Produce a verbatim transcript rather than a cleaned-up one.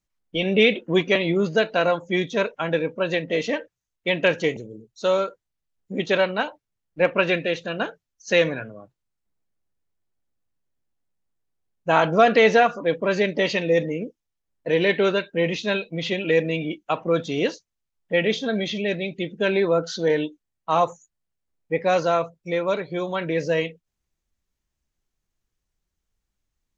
Indeed, we can use the term future and representation interchangeably. So, future and representation and same in another. The advantage of representation learning related to the traditional machine learning approach is traditional machine learning typically works well of because of clever human design